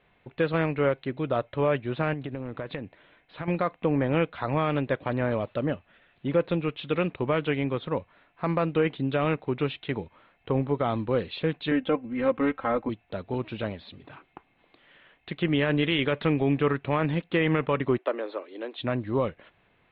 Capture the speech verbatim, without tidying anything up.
북대서양조약기구 나토와 유사한 기능을 가진 삼각동맹을 강화하는 데 관여해 왔다며 이 같은 조치들은 도발적인 것으로 한반도의 긴장을 고조시키고 동북아 안보에 실질적 위협을 가하고 있다고 주장했습니다. 특히 미한일이 이 같은 공조를 통한 핵게임을 벌이고 있다면서 이는 지난 유월